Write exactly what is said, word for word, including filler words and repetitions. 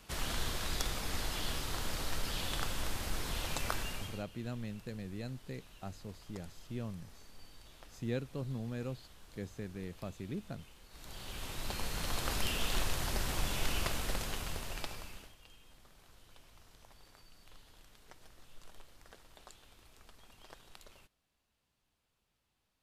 rápidamente mediante asociaciones ciertos números que se le facilitan.